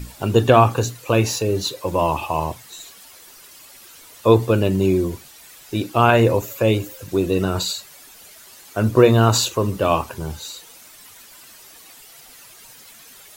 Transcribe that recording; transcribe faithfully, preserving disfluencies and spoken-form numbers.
and the darkest places of our hearts. Open anew the eye of faith within us and bring us from darkness.